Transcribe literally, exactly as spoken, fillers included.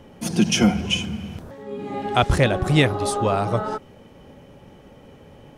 The church. Après la prière du soir,